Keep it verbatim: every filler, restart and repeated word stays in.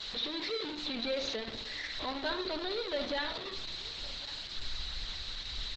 Çünkü iç yücesin. Ondan dolayı da can